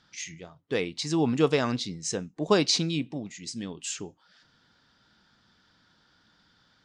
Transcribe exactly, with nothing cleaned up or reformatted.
局啊。对，其实我们就非常谨慎，不会轻易布局是没有错。